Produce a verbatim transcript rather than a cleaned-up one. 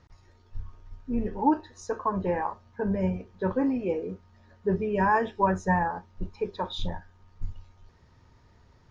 Une route secondaire permet de relier le village voisin de Téterchen.